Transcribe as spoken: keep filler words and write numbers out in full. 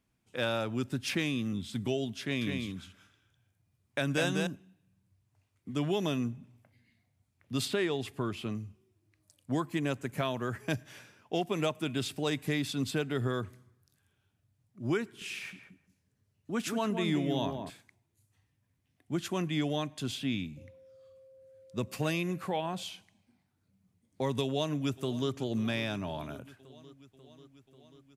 uh, with the chains, the gold chains. chains. And then, and then the woman, the salesperson working at the counter, opened up the display case and said to her, which, which, which one, one do you, do you want? want? Which one do you want to see? The plain cross or the one with the little man on it?